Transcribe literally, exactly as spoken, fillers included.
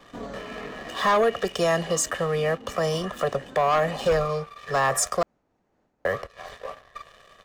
Howard began his career playing for the Bar Hill Lads Club.